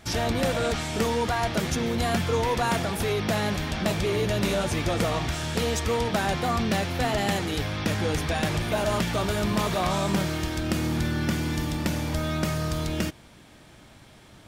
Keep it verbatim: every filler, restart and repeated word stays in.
Sem jövök, próbáltam csúnyán, próbáltam szépen megvédeni az igazam, és próbáltam megfelelni, de közben feladtam önmagam.